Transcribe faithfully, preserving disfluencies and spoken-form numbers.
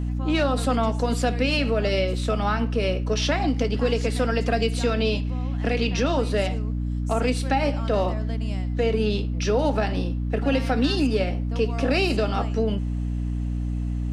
Io sono consapevole, sono anche cosciente di quelle che sono le tradizioni religiose. Ho rispetto per i giovani, per quelle famiglie che credono appunto